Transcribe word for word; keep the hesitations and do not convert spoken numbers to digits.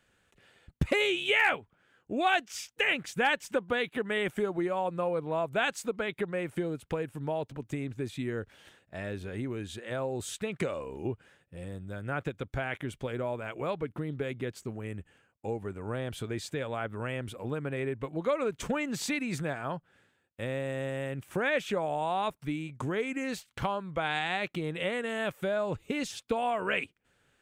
P U! What stinks? That's the Baker Mayfield we all know and love. That's the Baker Mayfield that's played for multiple teams this year, as uh, he was El Stinko. And uh, not that the Packers played all that well, but Green Bay gets the win over the Rams, so they stay alive. The Rams eliminated. But we'll go to the Twin Cities now. And fresh off the greatest comeback in N F L history,